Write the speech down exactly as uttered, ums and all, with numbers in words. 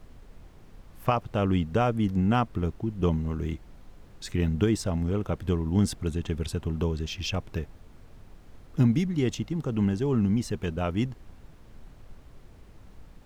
Fapta lui David n-a plăcut Domnului, scrie în doi Samuel, capitolul unsprezece, versetul douăzeci și șapte. În Biblie citim că Dumnezeu îl numise pe David